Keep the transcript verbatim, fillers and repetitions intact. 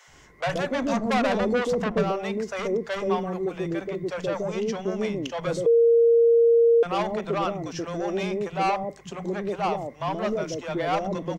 बैठक में भगवा रैली को सफल बनाने सहित कई मामलों को लेकर के चर्चा हुई। चोमू में चौबीस चुनाव के दौरान कुछ लोगों ने खिलाफ कुछ लोगों के खिलाफ मामला दर्ज किया गया।